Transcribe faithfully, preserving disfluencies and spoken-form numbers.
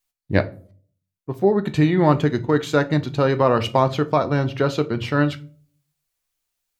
Yeah. Before we continue, I want to take a quick second to tell you about our sponsor, Flatlands Jessup Insurance